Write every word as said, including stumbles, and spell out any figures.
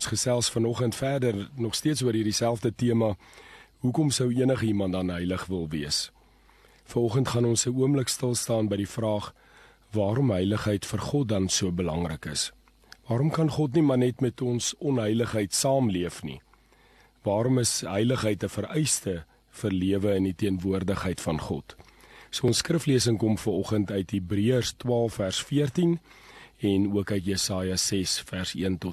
Ons gesels vanoggend verder nog steeds oor hierdie selfde tema. Hoekom sou enige iemand dan heilig wil wees? Vanoggend gaan ons 'n oomblik stil staan by die vraag waarom heiligheid vir God dan so belangrik is. Waarom kan God nie maar net met ons onheiligheid saamleef nie? Waarom is heiligheid 'n vereiste vir lewe in die teenwoordigheid van God? So ons skriflesing kom vanoggend uit Hebreërs twaalf vers veertien en ook uit Jesaja ses vers een tot